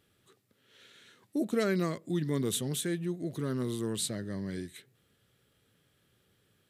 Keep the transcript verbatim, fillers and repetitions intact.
Ukrajna úgymond a szomszédjuk, Ukrajna az az ország, amelyik